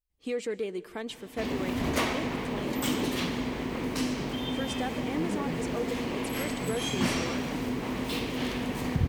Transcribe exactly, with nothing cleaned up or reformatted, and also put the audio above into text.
Here's your Daily Crunch for February twenty-fifth, twenty twenty. First up, Amazon is opening its first grocery store.